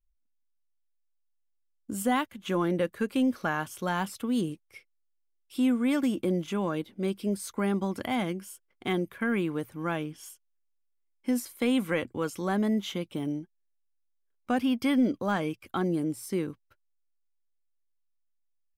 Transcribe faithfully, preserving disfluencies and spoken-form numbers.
Zach joined a cooking class last week. He really enjoyed making scrambled eggs and curry with rice. His favorite was lemon chicken, but he didn't like onion soup.